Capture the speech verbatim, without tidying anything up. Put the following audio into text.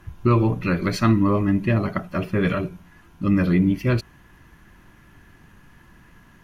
Luego regresan nuevamente a la capital federal, donde reinicia el